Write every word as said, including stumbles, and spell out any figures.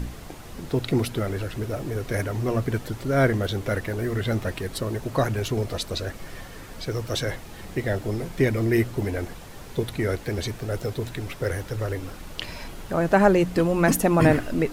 tutkimustyön lisäksi, mitä, mitä tehdään. Me ollaan pidetty tätä äärimmäisen tärkeänä juuri sen takia, että se on niin kuin kahden suuntaista se, se, tota, se ikään kuin tiedon liikkuminen tutkijoiden ja sitten näiden tutkimusperheiden välillä. Joo, ja tähän liittyy mun mielestä semmoinen,